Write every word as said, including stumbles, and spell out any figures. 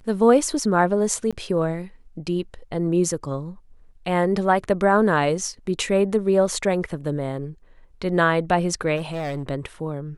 The voice was marvelously pure, deep, and musical, and, like the brown eyes, betrayed the real strength of the man, denied by his gray hair and bent form.